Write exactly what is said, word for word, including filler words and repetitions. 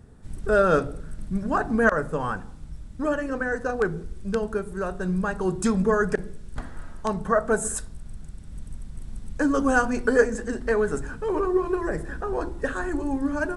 Uh, what marathon? Running a marathon with no good for nothing Michael Doomberg on purpose. And look what happened. It was this. I will run a race. I will, I will run